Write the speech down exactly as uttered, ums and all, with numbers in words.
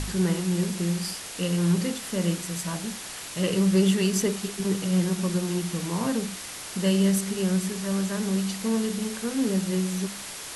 né? Meu Deus, é muita diferença, sabe? É, eu vejo isso aqui é, no condomínio que eu moro, que daí as crianças, elas à noite estão ali brincando e às vezes